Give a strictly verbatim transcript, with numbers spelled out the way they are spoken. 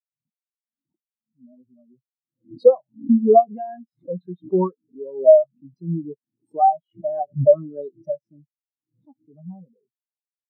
So, peace out, guys. Thanks for support. We'll uh, continue to flashback burn rate testing after the holidays.